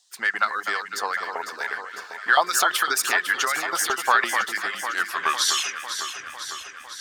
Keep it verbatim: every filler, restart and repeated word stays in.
It's maybe not revealed until like a little bit later. You're on the search for this kid. You're joining the search party into the information.